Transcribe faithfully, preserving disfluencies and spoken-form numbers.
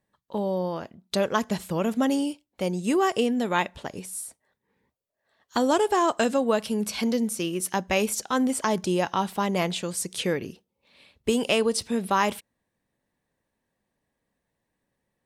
or don't like the thought of money, then you are in the right place. A lot of our overworking tendencies are based on this idea of financial security, being able to provide